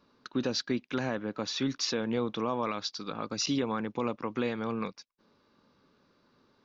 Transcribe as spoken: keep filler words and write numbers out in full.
kuidas kõik läheb ja kas üldse on jõudu lavale astuda, aga siiamaani pole probleeme olnud.